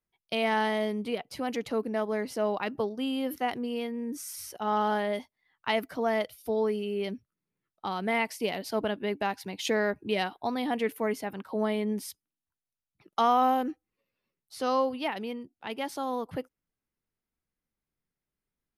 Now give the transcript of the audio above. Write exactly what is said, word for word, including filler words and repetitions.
And yeah, two hundred token doubler. So I believe that means uh, I have Colette fully uh, maxed. Yeah, just open up a big box, make sure. Yeah, only one hundred forty-seven coins. Um, so yeah, I mean, I guess I'll quick.